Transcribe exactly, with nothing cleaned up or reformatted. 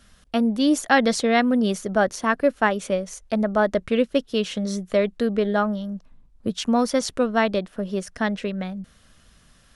And these are the ceremonies about sacrifices and about the purifications thereto belonging, which Moses provided for his countrymen.